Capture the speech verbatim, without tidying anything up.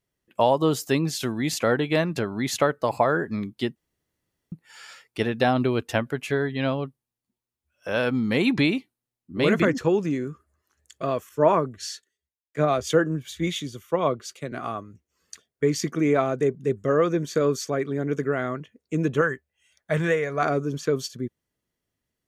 all those things to restart again, to restart the heart and get get it down to a temperature, you know, uh, maybe. Maybe. What if I told you uh, frogs, uh, certain species of frogs can um, basically uh, they, they burrow themselves slightly under the ground in the dirt, and they allow themselves to be